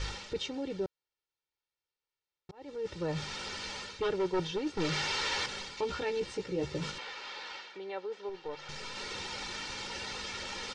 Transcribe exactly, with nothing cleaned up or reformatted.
Почему ребенок разговаривает в первый год жизни? Он хранит секреты. Меня вызвал босс.